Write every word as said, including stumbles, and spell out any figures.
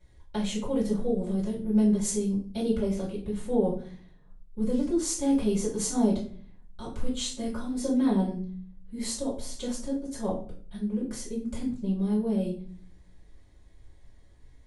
I should call it a hall, though I don't remember seeing any place like it before, with a little staircase at the side, up which there comes a man, who stops just at the top and looks intently my way.